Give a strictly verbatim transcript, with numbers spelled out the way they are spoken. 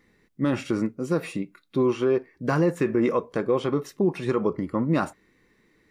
mężczyzn ze wsi, którzy dalecy byli od tego, żeby współczuć robotnikom w miastach.